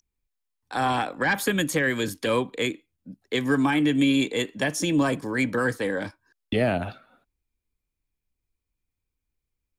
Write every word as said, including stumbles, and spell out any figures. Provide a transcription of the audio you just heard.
Uh, Rap Cemetery was dope. It it reminded me. It that seemed like Rebirth era. Yeah.